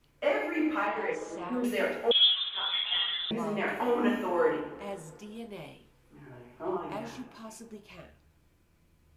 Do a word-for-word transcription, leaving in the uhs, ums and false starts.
Every pirate using their own using their own authority. As D N A, as you possibly can.